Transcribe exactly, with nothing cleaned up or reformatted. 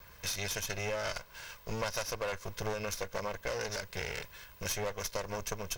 Y eso sería un mazazo para el futuro de nuestra comarca, de la que nos iba a costar mucho, mucho